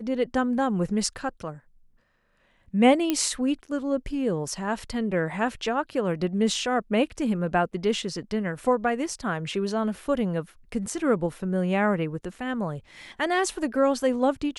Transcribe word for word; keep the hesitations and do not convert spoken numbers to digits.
did it dum-dum with Miss Cutler. Many sweet little appeals, half tender, half jocular, did Miss Sharp make to him about the dishes at dinner, for by this time she was on a footing of considerable familiarity with the family, and as for the girls, they loved each